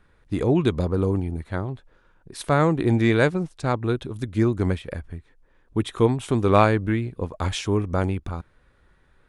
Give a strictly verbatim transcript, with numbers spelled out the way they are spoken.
The older Babylonian account is found in the eleventh tablet of the Gilgamesh epic, which comes from the library of Ashur-bani-pal.